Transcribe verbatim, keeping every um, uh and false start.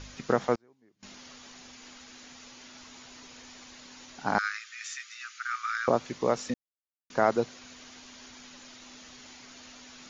que para fazer o meu. Aí nesse dia para lá ela ficou assim, cada